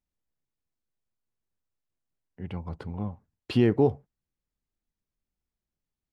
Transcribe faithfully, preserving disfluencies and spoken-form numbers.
유령 같은 거. 비에고?